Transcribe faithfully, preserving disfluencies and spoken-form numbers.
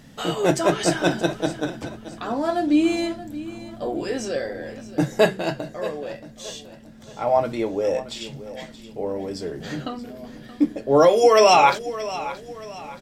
Oh, Tasha! I want to be a wizard or a witch. I want to be a witch or a wizard or a warlock.